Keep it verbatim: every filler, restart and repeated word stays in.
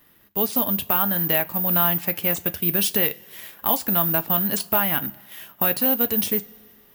Busse und Bahnen der kommunalen Verkehrsbetriebe still. Ausgenommen davon ist Bayern. Heute wird in Schleswig